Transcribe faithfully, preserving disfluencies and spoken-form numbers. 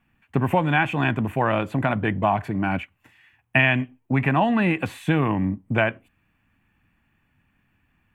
to perform the national anthem before a, some kind of big boxing match. And we can only assume that